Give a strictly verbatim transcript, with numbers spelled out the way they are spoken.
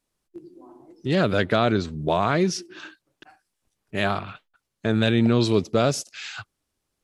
Yeah, that God is wise. Yeah. And that he knows what's best.